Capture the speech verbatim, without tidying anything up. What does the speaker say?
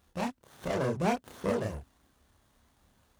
That fellow, that fellow.